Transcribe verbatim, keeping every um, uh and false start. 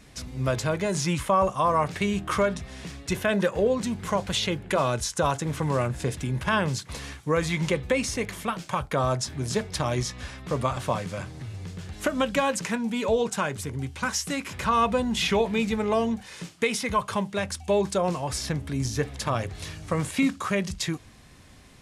Mudhugger, Z-File, R R P, Crud, Defender all do proper shaped guards starting from around fifteen pounds, whereas you can get basic flat pack guards with zip ties for about a fiver. Front mudguards can be all types. They can be plastic, carbon, short, medium and long, basic or complex, bolt on or simply zip tie. From a few quid to